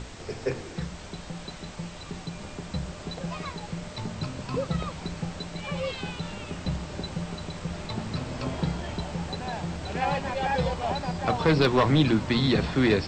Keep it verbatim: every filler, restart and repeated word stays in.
Après avoir mis le pays à feu et à